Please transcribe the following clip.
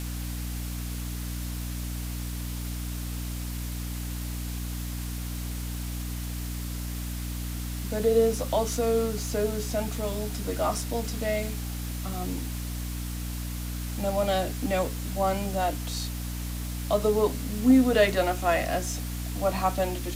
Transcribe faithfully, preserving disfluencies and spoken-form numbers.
But it is also so central to the gospel today. Um, and I want to note one that, although we would identify as what happened between